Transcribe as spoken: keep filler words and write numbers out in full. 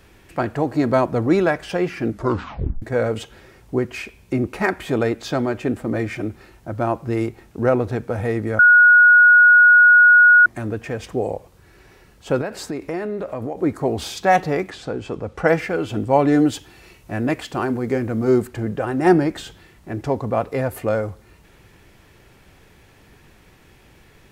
by talking about the relaxation curves, which encapsulate so much information about the relative behavior and the chest wall. So that's the end of what we call statics. Those are the pressures and volumes. And next time we're going to move to dynamics and talk about airflow